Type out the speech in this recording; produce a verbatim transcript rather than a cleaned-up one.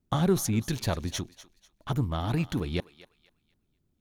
ആരോ സീറ്റിൽ ഛർദ്ദിച്ചു. അത് നാറീട്ടു വയ്യ.